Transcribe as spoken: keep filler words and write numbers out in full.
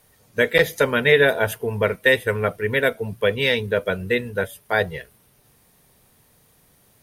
D'aquesta manera es converteix en la primera companyia independent d'Espanya.